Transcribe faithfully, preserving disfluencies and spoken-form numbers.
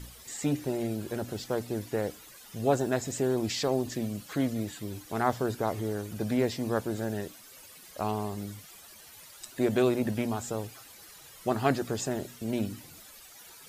see things in a perspective that wasn't necessarily shown to you previously. When I first got here, the B S U represented um, the ability to be myself, one hundred percent me.